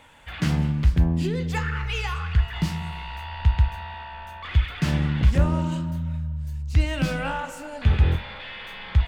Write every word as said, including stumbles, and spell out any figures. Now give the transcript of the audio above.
You drive me up. Your generosity